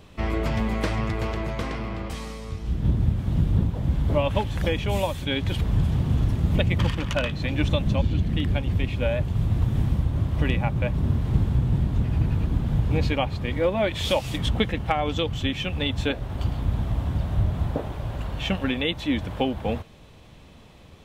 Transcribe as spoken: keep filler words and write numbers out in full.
Right, I've hooked a fish. All I like to do is just flick a couple of pellets in just on top, just to keep any fish there. Pretty happy. And this elastic, although it's soft, it quickly powers up, so you shouldn't need to, you shouldn't really need to use the pull pull.